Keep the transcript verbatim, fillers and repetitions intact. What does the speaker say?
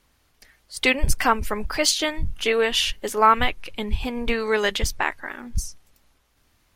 Students come from Christian, Jewish, Islamic, and Hindu religious backgrounds.